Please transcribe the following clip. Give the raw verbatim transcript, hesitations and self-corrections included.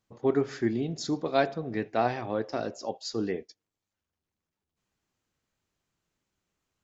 Podophyllin-Zubereitung gilt daher heute als obsolet.